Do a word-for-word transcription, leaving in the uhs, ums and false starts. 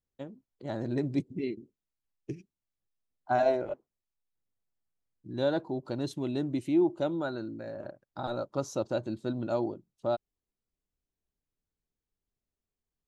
فاهم؟ يعني الليمبي اتنين. ايوه. لا لك، وكان اسمه الليمبي فيه، وكمل ال- على القصه بتاعت الفيلم الاول.